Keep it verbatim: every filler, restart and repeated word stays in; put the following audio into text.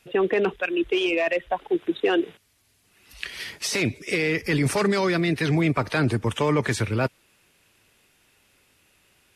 que nos permite llegar a estas conclusiones. Sí, eh, el informe obviamente es muy impactante por todo lo que se relata.